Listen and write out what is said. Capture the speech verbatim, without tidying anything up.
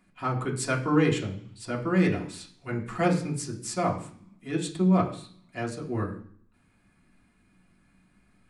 How could separation separate us when presence itself is to us, as it were?